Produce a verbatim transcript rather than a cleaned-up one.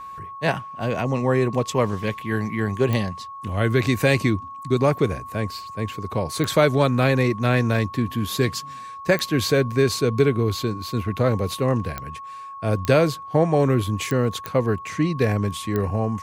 Yeah, I, I wouldn't worry whatsoever, Vic. You're you're in good hands. All right, Vicki, thank you. Good luck with that. Thanks. Thanks for the call. six five one, nine eight nine, nine two two six. Texter said this a bit ago, since, since we're talking about storm damage. Uh, does homeowners insurance cover tree damage to your home